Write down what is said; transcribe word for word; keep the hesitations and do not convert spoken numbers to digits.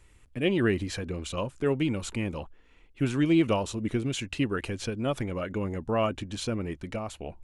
At any rate, he said to himself, there will be no scandal. He was relieved also because Mister Tebrick had said nothing about going abroad to disseminate the gospel.